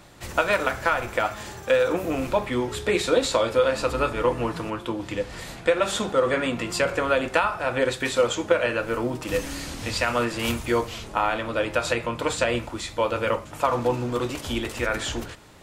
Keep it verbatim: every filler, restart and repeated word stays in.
Averla carica eh, un, un po' più spesso del solito è stato davvero molto molto utile. Per la super ovviamente in certe modalità avere spesso la super è davvero utile. Pensiamo ad esempio alle modalità sei contro sei in cui si può davvero fare un buon numero di kill e tirare su